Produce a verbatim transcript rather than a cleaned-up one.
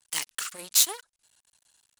That creature?